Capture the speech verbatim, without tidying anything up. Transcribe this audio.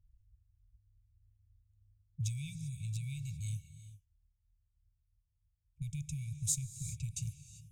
jeweego e jeweeɗiɗi ɗi ɗo tawa ko sappo e tati